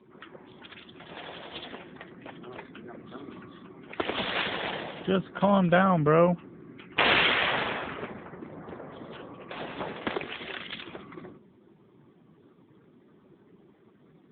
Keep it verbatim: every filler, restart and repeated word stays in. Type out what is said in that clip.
Just calm down, bro.